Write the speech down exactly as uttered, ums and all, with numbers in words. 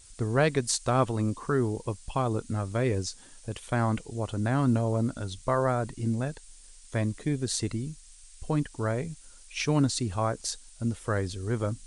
The ragged, starveling crew of pilot Narvaez had found what are now known as Burrard Inlet, Vancouver City, Point Grey, Shaughnessy Heights, and the Fraser River.